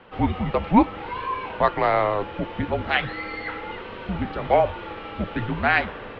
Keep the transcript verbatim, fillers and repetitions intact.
phường Tân Phước hoặc là thuộc huyện Long Thành, thuộc huyện Trảng Bom, thuộc tỉnh Đồng Nai